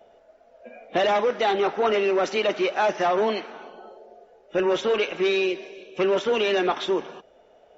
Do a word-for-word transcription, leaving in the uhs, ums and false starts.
فلا بد أن يكون للوسيلة أثر في الوصول في في الوصول إلى المقصود.